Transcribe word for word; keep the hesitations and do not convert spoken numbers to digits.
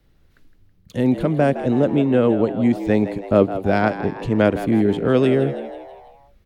And come back and let me know what you think of that. It came out a few years earlier.